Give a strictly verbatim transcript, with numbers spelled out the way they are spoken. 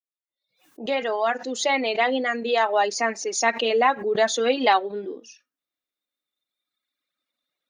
Gero ohartu zen eragin handiagoa izan zezakeela gurasoei lagunduz.